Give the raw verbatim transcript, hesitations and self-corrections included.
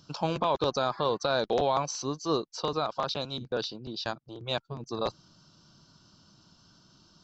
通报各站后，在国王十字车站发现另一个行李箱，里面放置了